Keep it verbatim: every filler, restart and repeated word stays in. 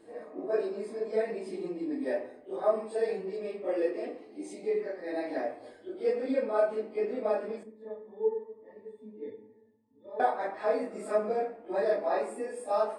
ऊपर इंग्लिश में दिया है, नीचे हिंदी में दिया है, तो हम चले हिंदी में ही पढ़ लेते हैं कि सीटेट का कहना क्या है। तो केंद्रीय माध्यमिक केंद्रीय माध्यमिक शिक्षा बोर्ड यानी कि सीटेट द्वारा अट्ठाईस दिसंबर दो हज़ार बाईस से सात